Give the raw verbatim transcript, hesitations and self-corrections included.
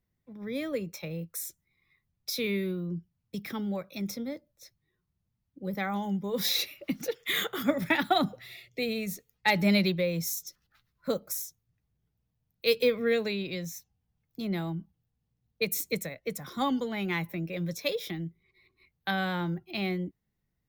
really takes to become more intimate with our own bullshit around these identity-based hooks. It, it really is, you know, it's it's a it's a humbling, I think, invitation. Um, and